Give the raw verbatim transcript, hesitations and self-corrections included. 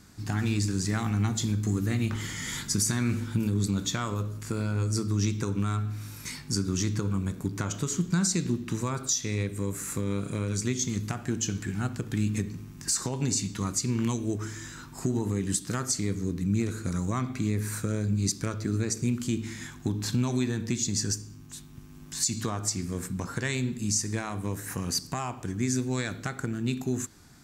Дания изразяване, начин на поведение съвсем не означават а, задължителна, задължителна мекота. Що се отнася до това, че в а, различни етапи от шампионата при е, сходни ситуации, много хубава илюстрация, Владимир Харалампиев а, ни изпратил две снимки от много идентични с ситуации в Бахрейн и сега в СПА, преди завоя, атака на Ников.